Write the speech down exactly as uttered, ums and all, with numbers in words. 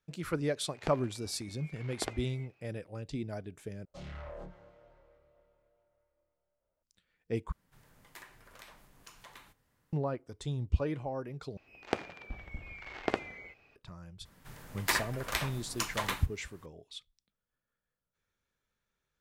Thank you for the excellent coverage this season. It makes being an Atlanta United fan a like the team played hard in Columbus at times when simultaneously trying to push for goals.